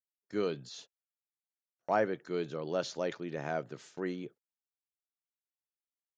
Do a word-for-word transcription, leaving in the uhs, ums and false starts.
goods. Private goods are less likely to have the free